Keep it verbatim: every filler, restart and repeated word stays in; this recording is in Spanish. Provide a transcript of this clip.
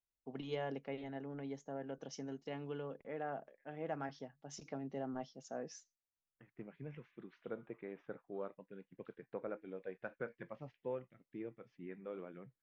cubría, le caían al uno y ya estaba el otro haciendo el triángulo. Era, era magia, básicamente era magia, ¿sabes? ¿Te imaginas lo frustrante que es ser jugar contra un equipo que te toca la pelota y estás, per- te pasas todo el partido persiguiendo el balón?